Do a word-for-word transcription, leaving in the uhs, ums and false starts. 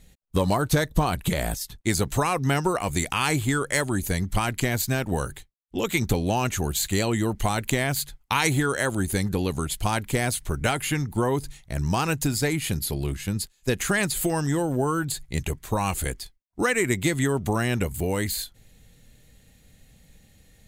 The MarTech Podcast is a proud member of the I Hear Everything Podcast Network. Looking to launch or scale your podcast? I Hear Everything delivers podcast production, growth, and monetization solutions that transform your words into profit. Ready to give your brand a voice?